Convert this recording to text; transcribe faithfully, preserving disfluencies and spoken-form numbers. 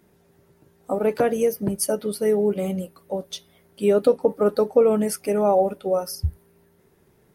Aurrekariez mintzatu zaigu lehenik, hots, Kyotoko protokolo honez gero agortuaz.